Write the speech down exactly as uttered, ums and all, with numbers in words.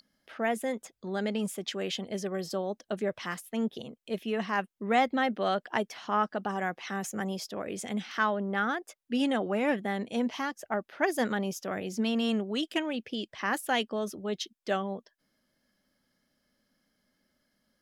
present limiting situation is a result of your past thinking. If you have read my book, I talk about our past money stories and how not being aware of them impacts our present money stories, meaning we can repeat past cycles which don't